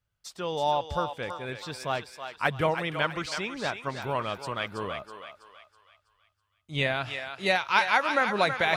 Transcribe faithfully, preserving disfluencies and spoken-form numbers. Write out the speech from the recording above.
still all still perfect. All and it's just, and like, it's just like, I don't I remember, don't seeing that from grown-ups when I grew up. Yeah. Yeah, yeah I, I remember, I remember like, back